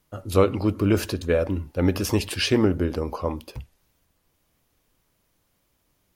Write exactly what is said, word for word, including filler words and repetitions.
sollten gut belüftet werden, damit es nicht zu Schimmelbildung kommt.